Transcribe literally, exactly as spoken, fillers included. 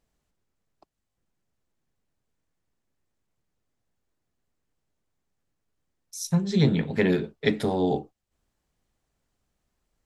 さん次元における、えっと、